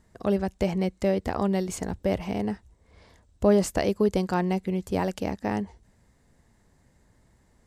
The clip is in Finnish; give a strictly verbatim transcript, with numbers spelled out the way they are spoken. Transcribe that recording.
olivat tehneet töitä onnellisena perheenä. Pojasta ei kuitenkaan näkynyt jälkeäkään.